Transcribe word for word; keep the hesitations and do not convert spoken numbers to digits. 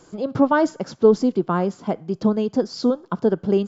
An improvised explosive device had detonated soon after the plane